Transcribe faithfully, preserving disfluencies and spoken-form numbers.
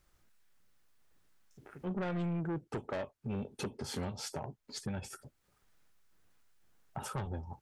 プログラミングとかもちょっとしました？してないですか？あ、そうなんだよ。